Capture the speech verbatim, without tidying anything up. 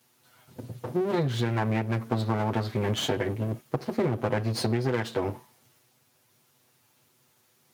Niechże nam jednak pozwolą rozwinąć szeregi. Potrafimy poradzić sobie z resztą.